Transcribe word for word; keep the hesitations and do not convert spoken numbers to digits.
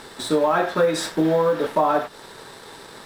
So I place four to five